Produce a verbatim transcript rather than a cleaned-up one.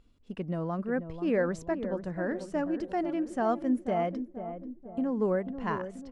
He could no longer appear respectable to her, so he defended himself instead in a lurid past.